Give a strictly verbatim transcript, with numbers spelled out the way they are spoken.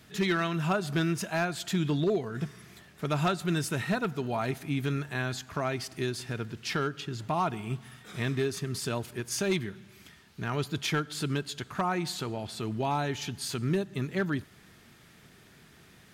to your own husbands as to the Lord. For the husband is the head of the wife, even as Christ is head of the church, his body, and is himself its Savior. Now as the church submits to Christ, so also wives should submit in everything